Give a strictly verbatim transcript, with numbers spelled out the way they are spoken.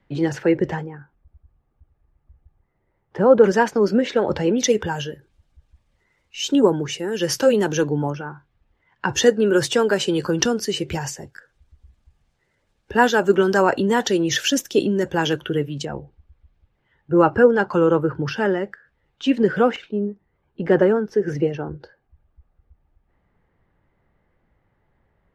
odpowiedzi na swoje pytania. Teodor zasnął z myślą o tajemniczej plaży. Śniło mu się, że stoi na brzegu morza, a przed nim rozciąga się niekończący się piasek. Plaża wyglądała inaczej niż wszystkie inne plaże, które widział. Była pełna kolorowych muszelek, dziwnych roślin i gadających zwierząt.